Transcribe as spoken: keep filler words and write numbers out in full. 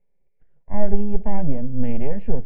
二零一八年美联社